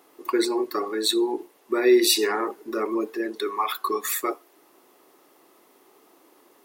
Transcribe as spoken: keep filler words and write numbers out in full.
On présente un réseau bayésien d'un modèle de Markov.